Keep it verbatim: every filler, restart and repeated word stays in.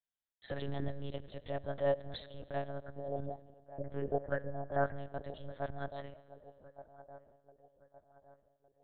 Современный мир, где преобладают мужские правила поведения, вы упорно должны под их информацией.